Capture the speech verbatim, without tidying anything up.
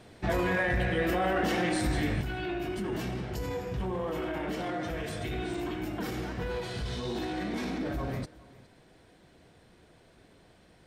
Elvileg large stick. Two. Two uh, large sticks. Okay.